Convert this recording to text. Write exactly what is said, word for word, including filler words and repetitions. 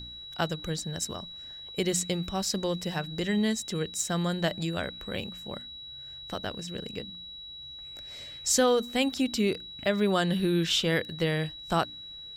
other person as well. It is impossible to have bitterness towards someone that you are praying for. Thought that was really good. So thank you to everyone who shared their thoughts